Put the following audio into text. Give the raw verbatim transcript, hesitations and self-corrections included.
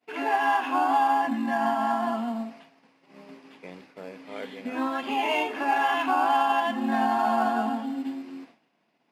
Cry hard enough. Can't cry hard enough. No, I can't cry hard enough.